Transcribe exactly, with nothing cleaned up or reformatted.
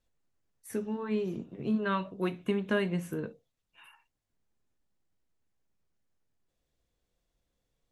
すごいいいな、ここ行ってみたいです。